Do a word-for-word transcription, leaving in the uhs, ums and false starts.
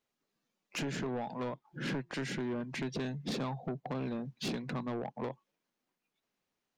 知识网络是知识元之间相互关联形成的网络。